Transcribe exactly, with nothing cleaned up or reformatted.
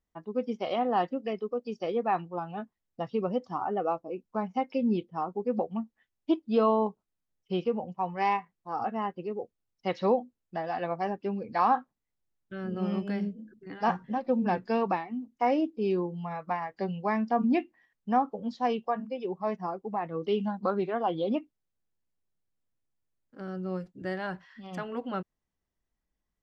À, tôi có chia sẻ là trước đây tôi có chia sẻ với bà một lần á, là khi bà hít thở là bà phải quan sát cái nhịp thở của cái bụng á. Hít vô thì cái bụng phồng ra, thở ra thì cái bụng xẹp xuống, đại loại là bà phải tập trung nguyện đó. Ờ, rồi ok. Ừm, Nghĩa đó, là nói chung là cơ bản cái điều mà bà cần quan tâm nhất nó cũng xoay quanh cái vụ hơi thở của bà đầu tiên thôi, bởi vì đó là dễ nhất. ờ, rồi đấy là Ừ. trong lúc mà